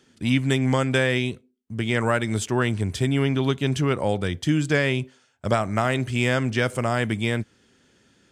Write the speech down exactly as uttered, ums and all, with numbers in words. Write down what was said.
The evening Monday, began writing the story and continuing to look into it all day Tuesday. About nine p.m., Jeff and I began